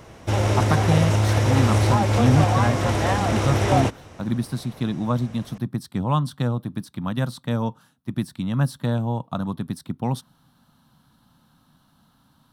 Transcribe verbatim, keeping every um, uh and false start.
A také je napsat knihu, která je tak kuchařkou. A kdybyste si chtěli uvařit něco typicky holandského, typicky maďarského, typicky německého, anebo typicky polského,